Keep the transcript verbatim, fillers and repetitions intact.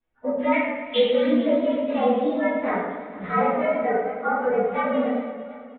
उपरांत एकोणीसशे त्र्याऐंशी वर्सात भारत रत्न हो पुरस्कार दिलो.